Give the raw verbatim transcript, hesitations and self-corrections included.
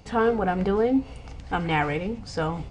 Time what I'm doing, I'm narrating, so